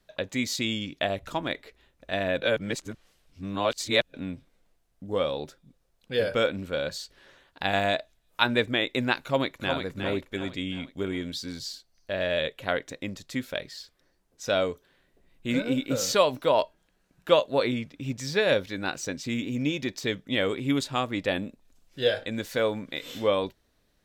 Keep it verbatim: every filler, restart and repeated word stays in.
a D C uh, comic, uh, uh, Mister Night's world, yeah. the Burtonverse, uh, and they've made in that comic now comic, they've comic, made Billy comic, D. Comic. Williams's uh, character into Two-Face, so he, uh, he he's sort of got got what he he deserved in that sense. He he needed to, you know, he was Harvey Dent, yeah. in the film world.